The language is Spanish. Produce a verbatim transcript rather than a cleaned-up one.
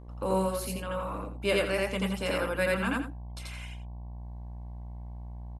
o si no pierdes tienes que devolver una.